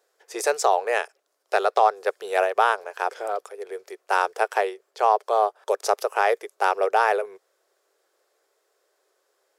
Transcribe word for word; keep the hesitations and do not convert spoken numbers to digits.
ซีซั่นสองเนี่ยแต่ละตอนจะมีอะไรบ้างนะครับก็อย่าลืมติดตามถ้าใครชอบก็กด ซับสไครบ์ ติดตามเราได้แล้ว